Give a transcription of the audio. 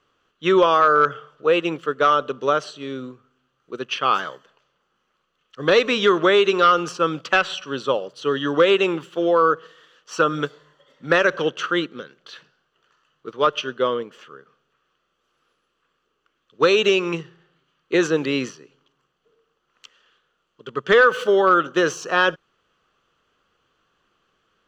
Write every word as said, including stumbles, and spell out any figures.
You are waiting for God to bless you with a child. Or maybe you're waiting on some test results, or you're waiting for some medical treatment with what you're going through. Waiting isn't easy. Well, to prepare for this Advent,